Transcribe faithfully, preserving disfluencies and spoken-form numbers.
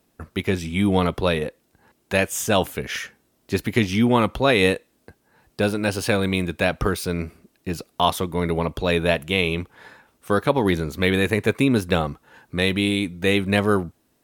because you want to play it. That's selfish. Just because you want to play it doesn't necessarily mean that that person is also going to want to play that game for a couple reasons. Maybe they think the theme is dumb. Maybe they've never